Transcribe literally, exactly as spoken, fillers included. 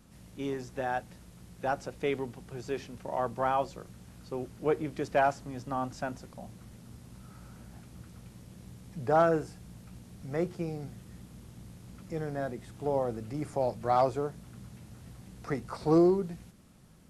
is that that's a favorable position for our browser. So what you've just asked me is nonsensical. Does making Internet Explorer the default browser preclude